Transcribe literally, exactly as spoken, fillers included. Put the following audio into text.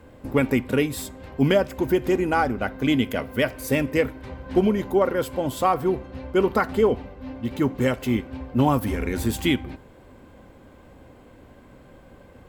cinquenta e três, o médico veterinário da clínica Vet Center comunicou a responsável pelo Takeo de que o pet não havia resistido.